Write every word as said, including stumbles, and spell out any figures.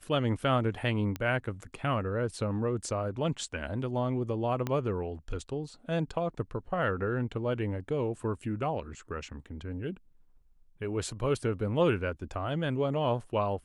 Fleming found it hanging back of the counter at some roadside lunch stand, along with a lot of other old pistols, and talked the proprietor into letting it go for a few dollars, Gresham continued. It was supposed to have been loaded at the time, and went off while